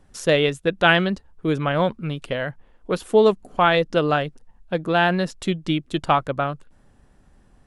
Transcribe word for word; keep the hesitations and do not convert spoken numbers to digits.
say is that Diamond, who is my only care, was full of quiet delight, a gladness too deep to talk about.